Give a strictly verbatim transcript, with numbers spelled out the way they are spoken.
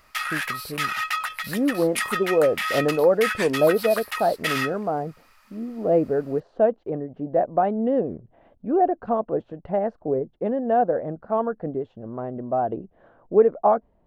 He continued. You went to the woods, and in order to allay that excitement in your mind, you labored with such energy that by noon you had accomplished a task which, in another and calmer condition of mind and body, would have